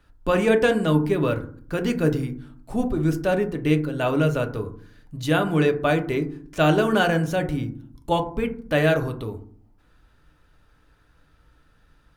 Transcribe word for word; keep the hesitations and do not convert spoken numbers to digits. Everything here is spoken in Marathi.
पर्यटन नौकेवर कधीकधी खूप विस्तारित डेक लावला जातो, ज्यामुळे पायटे चालवणाऱ्यांसाठी 'कॉकपिट' तयार होतो.